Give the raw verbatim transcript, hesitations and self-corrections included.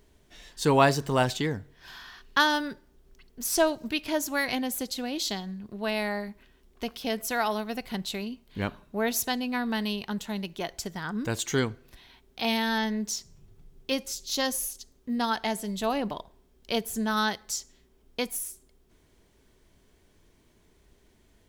So why is it the last year? Um, so because we're in a situation where the kids are all over the country. Yep. We're spending our money on trying to get to them. That's true. And it's just not as enjoyable. It's not, it's,